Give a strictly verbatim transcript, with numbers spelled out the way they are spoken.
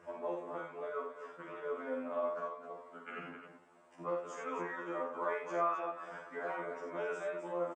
on both runway video and uh, but the show here did a great job. You're having a tremendous influence.